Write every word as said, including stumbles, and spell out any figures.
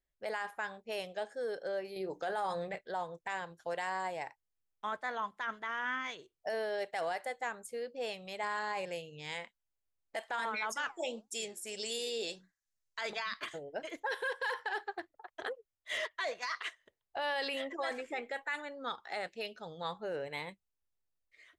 เวลาฟังเพลงก็คือเอออยู่ๆก็ร้องร้องตามเขาได้อ่ะอ๋อแต่ร้องตามได้เออแต่ว่าจะจำชื่อเพลงไม่ได้อะไรอย่างเงี้ยแต่ตออ๋อนเนี้ยแล้วแบบชอบเพลงจีนซีรีส์อะไรกะ เออ อะไรกะเออลิงโทแล้วนดิฉันก็ตั้งเป็นหมอเออเพลงของหมอเหอนะ